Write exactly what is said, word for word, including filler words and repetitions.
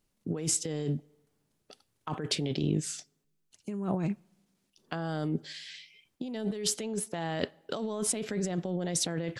wasted opportunities. In what way? Um, you know, there's things that, oh, well, let's say, for example, when I started